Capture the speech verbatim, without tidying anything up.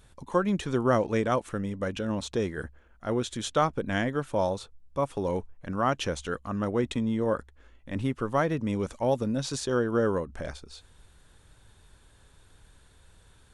According to the route laid out for me by General Stager, I was to stop at Niagara Falls, Buffalo, and Rochester on my way to New York, and he provided me with all the necessary railroad passes.